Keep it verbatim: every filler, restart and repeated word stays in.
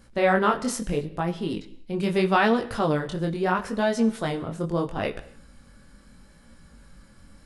They are not dissipated by heat and give a violet color to the deoxidizing flame of the blowpipe.